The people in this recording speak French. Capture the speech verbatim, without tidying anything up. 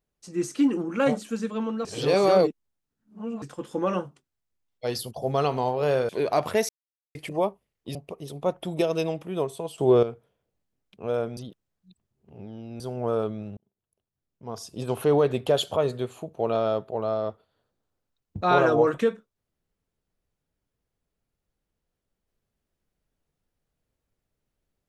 C'est des skins où là, Ouais. ils se faisaient vraiment de l'argent. J'ai- ouais, ouais. C'est trop trop malin. Ouais, ils sont trop malins, mais en vrai. euh, Après, c'est que tu vois, ils ont pas, ils ont pas tout gardé non plus, dans le sens où euh, euh, ils ils ont, euh, mince, ils ont fait ouais, des cash prize de fou pour la, pour la, pour Ah, la la World World Cup. Cup?